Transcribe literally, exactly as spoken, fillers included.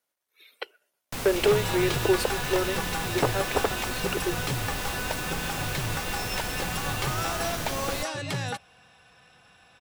When doing reinforcement learning, we have to find a suitable